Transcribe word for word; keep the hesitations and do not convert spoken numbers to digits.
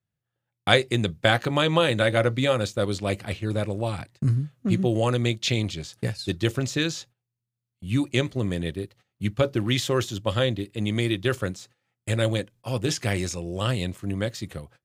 I, in the back of my mind, I got to be honest, I was like, I hear that a lot. Mm-hmm. People mm-hmm. want to make changes. Yes. The difference is you implemented it, you put the resources behind it, and you made a difference. And I went, oh, this guy is a lion for New Mexico.